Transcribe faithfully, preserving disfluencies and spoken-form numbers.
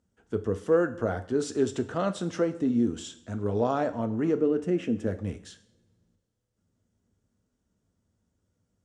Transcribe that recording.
The preferred practice is to concentrate the use and rely on rehabilitation techniques.